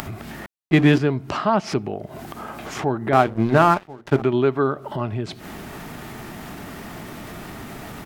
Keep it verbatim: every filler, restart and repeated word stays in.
It is impossible for God not to deliver on his